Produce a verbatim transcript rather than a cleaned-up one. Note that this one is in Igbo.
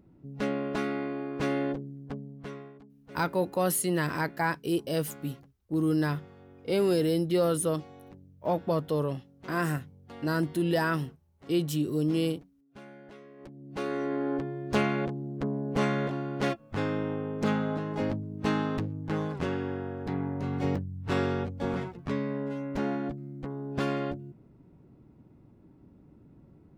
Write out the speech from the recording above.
Akụkọ si n'aka A F P kwuru na e nwere ndị ọzọ ọ kpọtụrụ aha na ntụli ahụ eji onye